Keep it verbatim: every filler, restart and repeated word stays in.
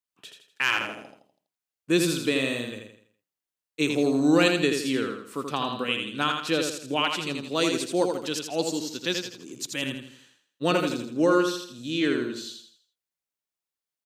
at all. This has been a horrendous year for Tom Brady. Not just watching him play the sport, but just also statistically. It's been one of his worst years